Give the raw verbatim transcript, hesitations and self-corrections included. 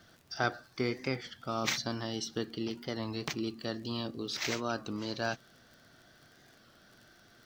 Update text का option है, इस पर क्लिक करेंगे। क्लिक कर दिए, उसके बाद मेरा